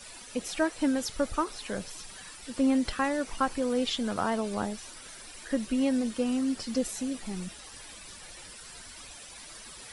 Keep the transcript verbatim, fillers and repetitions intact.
It struck him as preposterous that the entire population of Edelweiss could be in the game to deceive him.